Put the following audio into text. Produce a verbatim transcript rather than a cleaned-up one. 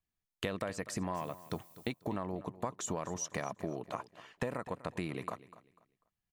Keltaiseksi maalattu, ikkunaluukut paksua ruskeaa puuta, terrakotta tiilikatto.